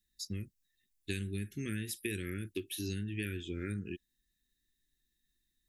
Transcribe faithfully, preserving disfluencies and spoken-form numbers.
né? Já não aguento mais esperar, tô precisando de viajar.